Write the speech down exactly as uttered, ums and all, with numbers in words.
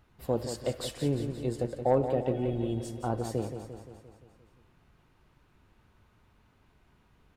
for this extreme is that all category means are the same.